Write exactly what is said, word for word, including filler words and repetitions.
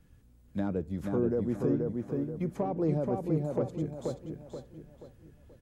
Now that you've now heard, that everything, you've heard everything, you probably you have probably a few have questions. questions.